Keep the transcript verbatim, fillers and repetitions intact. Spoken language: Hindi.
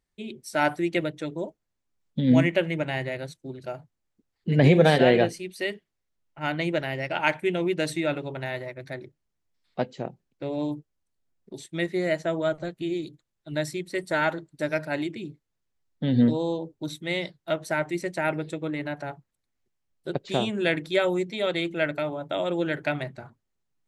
कि सातवीं के बच्चों को हम्म। मॉनिटर नहीं बनाया जाएगा स्कूल का, नहीं लेकिन बनाया शाही जाएगा। नसीब से हाँ नहीं बनाया जाएगा, आठवीं नौवीं दसवीं वालों को बनाया जाएगा खाली। अच्छा। तो उसमें फिर ऐसा हुआ था कि नसीब से चार जगह खाली थी। हम्म हम्म। तो उसमें अब सातवीं से चार बच्चों को लेना था। तो अच्छा। तीन लड़कियां हुई थी और एक लड़का हुआ था, और वो लड़का मैं था।